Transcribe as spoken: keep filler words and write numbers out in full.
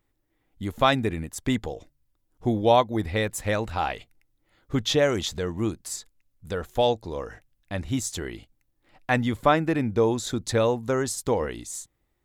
You find it in its people, who walk with heads held high, who cherish their roots, their folklore, and history, and you find it in those who tell their stories.